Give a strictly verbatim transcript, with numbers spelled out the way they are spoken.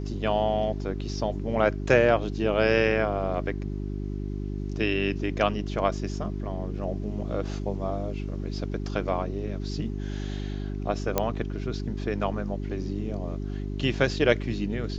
croustillantes, qui sentent bon la terre, je dirais, euh, avec des, des garnitures assez simples, hein, jambon, œuf, fromage, mais ça peut être très varié aussi. Ah, c'est vraiment quelque chose qui me fait énormément plaisir, euh, qui est facile à cuisiner aussi.